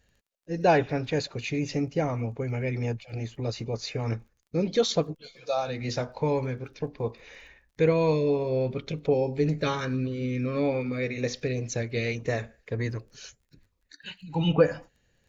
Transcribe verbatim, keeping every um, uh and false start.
E dai, Francesco, ci risentiamo, poi magari mi aggiorni sulla situazione. Non ti ho saputo aiutare, chissà come, purtroppo, però purtroppo ho venti anni, non ho magari l'esperienza che hai te, capito? Comunque.